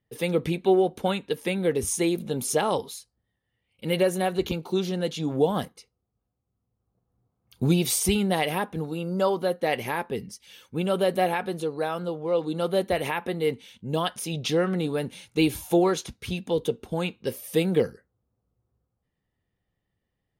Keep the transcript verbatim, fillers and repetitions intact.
the finger. People will point the finger to save themselves. And it doesn't have the conclusion that you want. We've seen that happen. We know that that happens. We know that that happens around the world. We know that that happened in Nazi Germany when they forced people to point the finger.